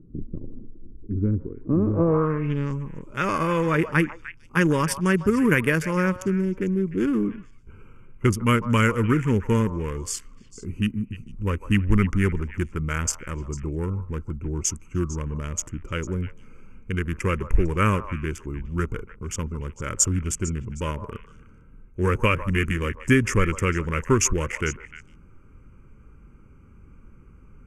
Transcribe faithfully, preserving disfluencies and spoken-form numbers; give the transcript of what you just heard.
Exactly. Uh-oh, you know, uh-oh, I, I, I lost my boot. I guess I'll have to make a new boot. Because my, my original thought was, he, he like he wouldn't be able to get the mask out of the door, like the door secured around the mask too tightly. And if he tried to pull it out, he'd basically rip it or something like that. So he just didn't even bother. Or I thought he maybe like did try to tug it when I first watched it.